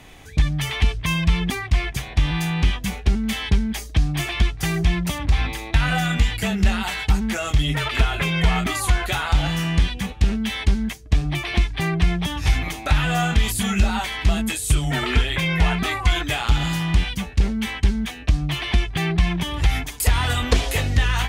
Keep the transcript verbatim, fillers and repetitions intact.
Alami ka na at kami lalo pamisuka. Para misula matasulik wadik ina. Alami ka na